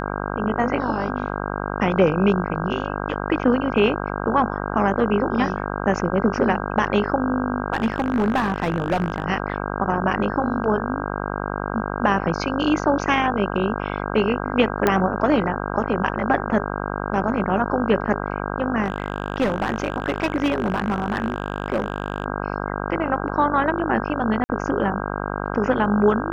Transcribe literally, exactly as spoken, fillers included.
thì người ta sẽ không phải để mình phải nghĩ những cái thứ như thế, đúng không? Hoặc là tôi ví dụ nhá, giả sử với thực sự là bạn ấy không bạn ấy không muốn bà phải hiểu lầm chẳng hạn, hoặc là bạn ấy không muốn bà phải suy nghĩ sâu xa về cái về cái việc làm, có thể là có thể bạn ấy bận thật và có thể đó là công việc thật, nhưng mà kiểu bạn sẽ có cái cách riêng của bạn, hoặc là bạn kiểu cái này nó cũng khó nói lắm, nhưng mà khi mà người ta thực sự là thực sự là muốn